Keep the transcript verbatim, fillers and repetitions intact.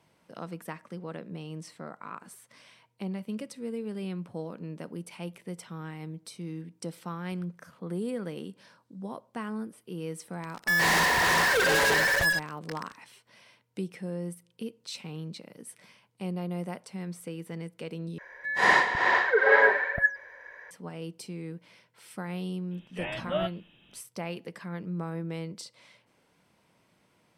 of exactly what it means for us. And I think it's really, really important that we take the time to define clearly what balance is for our own of our life, because it changes. And I know that term season is getting used way to frame the current state, the current moment,